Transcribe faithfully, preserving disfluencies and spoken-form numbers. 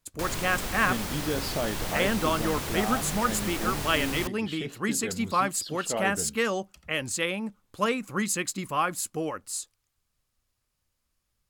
Sportscast app and on your favorite smart speaker by enabling the three sixty-five Sportscast skill and saying Play three sixty-five Sports.